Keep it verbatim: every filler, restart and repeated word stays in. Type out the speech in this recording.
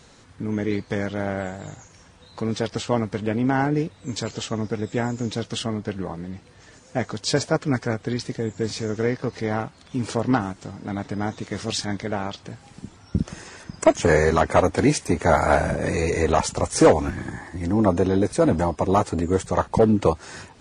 numeri per, eh, con un certo suono per gli animali, un certo suono per le piante, un certo suono per gli uomini. Ecco, c'è stata una caratteristica del pensiero greco che ha informato la matematica e forse anche l'arte. Forse la caratteristica è, è l'astrazione. In una delle lezioni abbiamo parlato di questo racconto